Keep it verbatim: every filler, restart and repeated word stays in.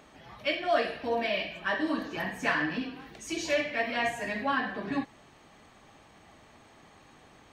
E noi come adulti, anziani, si cerca di essere quanto più